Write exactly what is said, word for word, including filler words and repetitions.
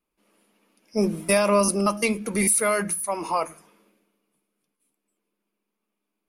There was nothing to be feared from her.